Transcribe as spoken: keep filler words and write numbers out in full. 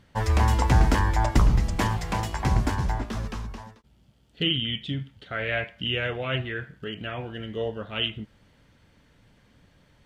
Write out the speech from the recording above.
Hey YouTube, Kayak D I Y here. Right now we're going to go over how you can